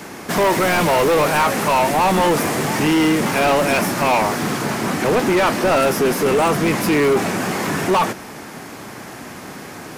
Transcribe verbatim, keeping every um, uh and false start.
program or a little app called Almost D L S R. And what the app does is it allows me to lock